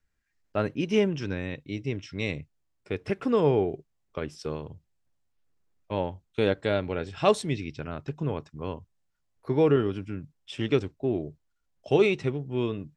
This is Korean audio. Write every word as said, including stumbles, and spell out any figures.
나는 이디엠 중에 이디엠 중에 그 테크노가 있어. 어, 그 약간 뭐라 하지? 하우스 뮤직 있잖아. 테크노 같은 거. 그거를 요즘 좀 즐겨 듣고 거의 대부분